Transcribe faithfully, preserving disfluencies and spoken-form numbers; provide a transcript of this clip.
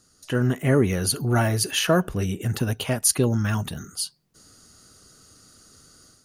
Western areas rise sharply into the Catskill Mountains.